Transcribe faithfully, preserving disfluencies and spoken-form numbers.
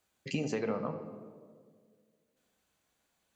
quince creo, ¿no?